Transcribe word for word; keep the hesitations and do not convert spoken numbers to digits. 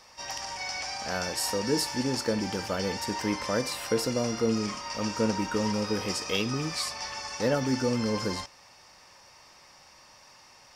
Uh, so this video is going to be divided into three parts. First of all, I'm going to, I'm going to be going over his A moves. Then I'll be going over his